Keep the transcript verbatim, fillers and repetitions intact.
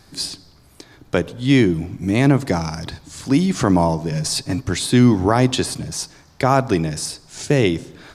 But you, man of God, flee from all this and pursue righteousness, godliness, faith,